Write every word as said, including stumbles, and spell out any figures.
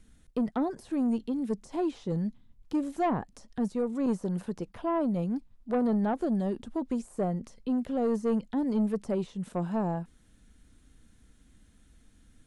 In answering the invitation, give that as your reason for declining, when another note will be sent enclosing an invitation for her.